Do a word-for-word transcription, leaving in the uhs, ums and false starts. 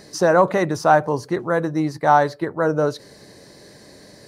said, okay, disciples, get rid of these guys, get rid of those